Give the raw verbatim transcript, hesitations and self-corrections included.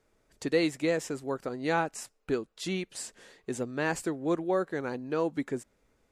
Today's guest has worked on yachts, built Jeeps, is a master woodworker, and I know because